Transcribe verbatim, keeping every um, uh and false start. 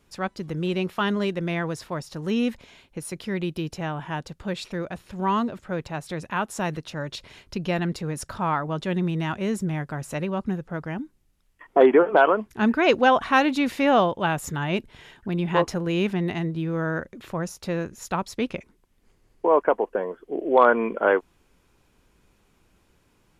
Disrupted the meeting. Finally, the mayor was forced to leave. His security detail had to push through a throng of protesters outside the church to get him to his car. Well, joining me now is Mayor Garcetti. Welcome to the program. How you doing, Madeline? I'm great. Well, how did you feel last night when you had well, to leave and, and you were forced to stop speaking? Well, a couple things. One, I